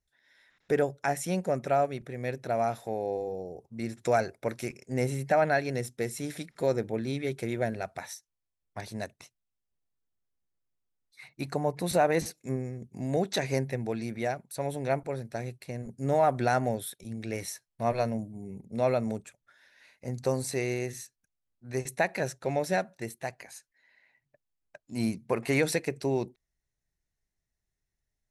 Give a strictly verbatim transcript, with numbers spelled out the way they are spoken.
Pero así he encontrado mi primer trabajo virtual, porque necesitaban a alguien específico de Bolivia y que viva en La Paz. Imagínate. Y como tú sabes, mm, mucha gente en Bolivia, somos un gran porcentaje que no hablamos inglés, no hablan, un- no hablan mucho. Entonces, destacas, como sea, destacas. Y porque yo sé que tú,